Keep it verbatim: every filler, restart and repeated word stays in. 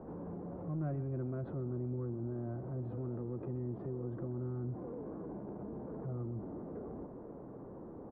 I'm not even going to mess with them any more than that. I just wanted to look in here and see what was going on. Um,